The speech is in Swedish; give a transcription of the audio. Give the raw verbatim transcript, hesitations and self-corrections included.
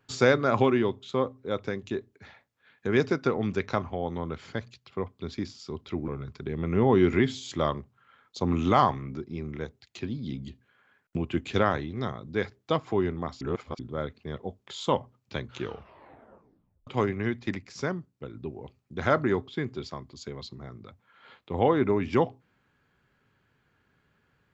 Sen har du ju också, jag tänker, jag vet inte om det kan ha någon effekt, förhoppningsvis så tror jag inte det. Men nu har ju Ryssland som land inlett krig mot Ukraina. Detta får ju en massa luftverkningar också, tänker jag. Jag tar ju nu till exempel då, det här blir också intressant att se vad som händer. Då har ju då jag